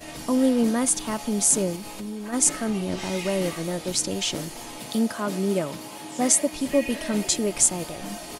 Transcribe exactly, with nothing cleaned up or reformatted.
Only we must have him soon, and he must come here by way of another station, incognito, lest the people become too excited.